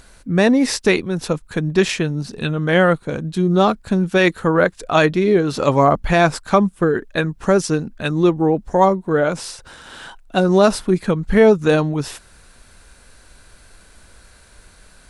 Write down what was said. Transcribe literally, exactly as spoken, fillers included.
Many statements of conditions in America do not convey correct ideas of our past comfort and present and liberal progress unless we compare them with